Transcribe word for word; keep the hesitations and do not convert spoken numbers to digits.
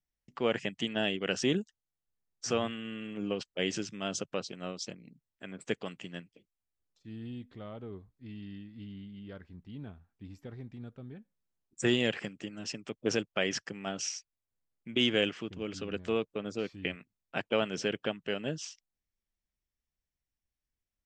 Argentina y Brasil Ajá. son los países más apasionados en, en este continente. Sí, claro. Y, y, y Argentina. ¿Dijiste Argentina también? Sí, Argentina siento que es el país que más vive el fútbol, sobre Argentina. todo con eso de Sí. que acaban de ser campeones.